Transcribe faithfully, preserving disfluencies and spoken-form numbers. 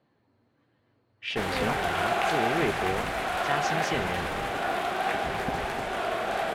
沈玄华，字瑞伯，嘉兴县人。